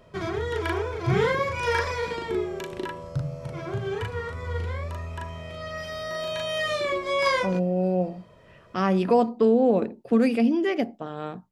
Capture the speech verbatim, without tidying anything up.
어, 아, 이것도 고르기가 힘들겠다.